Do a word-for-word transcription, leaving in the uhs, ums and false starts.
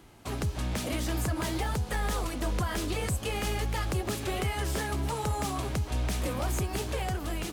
Режим самолета, уйду по-английски, как-нибудь переживу. Ты вовсе не первый.